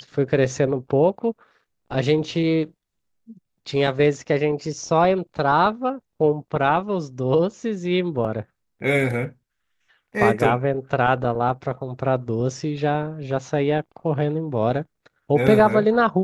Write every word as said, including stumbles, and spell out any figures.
fui crescendo um pouco, a gente tinha vezes que a gente só entrava, comprava os doces e ia embora. Aham. É, então. Pagava a entrada lá para comprar doce e já, já saía correndo embora. Ou pegava ali Aham. na rua